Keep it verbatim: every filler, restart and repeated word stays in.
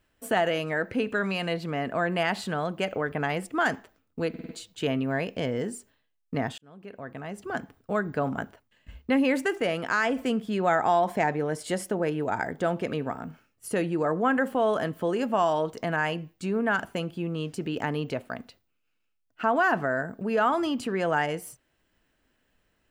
setting or paper management or National Get Organized Month, which January is National Get Organized Month or Go Month. Now, here's the thing. I think you are all fabulous just the way you are. Don't get me wrong. So you are wonderful and fully evolved, and I do not think you need to be any different. However, we all need to realize